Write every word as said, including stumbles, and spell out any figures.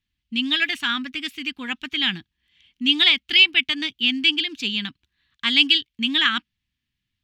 നിങ്ങളുടെ സാമ്പത്തിക സ്ഥിതി കുഴപ്പത്തിലാണ്. നിങ്ങൾ എത്രയും പെട്ടെന്ന് എന്തെങ്കിലും ചെയ്യണം, അല്ലെങ്കിൽ നിങ്ങൾ ആ